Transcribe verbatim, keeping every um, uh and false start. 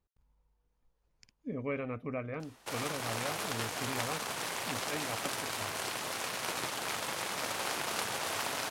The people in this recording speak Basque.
Egoera naturalean koloregabea edo zuria da, usain gatazkatsua.